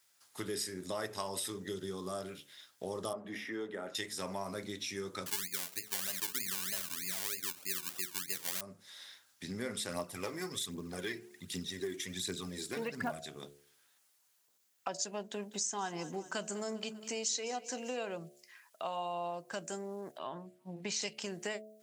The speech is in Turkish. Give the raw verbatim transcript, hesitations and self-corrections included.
Kulesi, Lighthouse'u görüyorlar. Oradan düşüyor, gerçek zamana geçiyor. Kadın gerçek zaman dedim, normal dünyaya geçiyor bir şekilde falan. Bilmiyorum, sen hatırlamıyor musun bunları? İkinci ile üçüncü sezonu izlemedin mi acaba? Acaba dur bir saniye. Bu kadının gittiği şeyi hatırlıyorum. Kadın bir şekilde